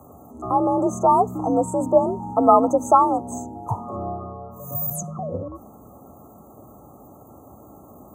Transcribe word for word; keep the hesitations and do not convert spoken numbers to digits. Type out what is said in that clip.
I'm Mandy Strife, and this has been A Moment of Science.